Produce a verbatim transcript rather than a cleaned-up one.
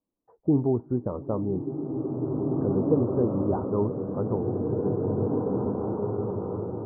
进步思想上面可能更胜于亚洲传统